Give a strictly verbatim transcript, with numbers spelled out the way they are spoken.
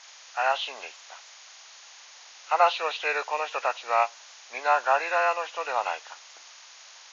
怪しんでいった。話をしているこの人たちは皆ガリラヤの人ではないか。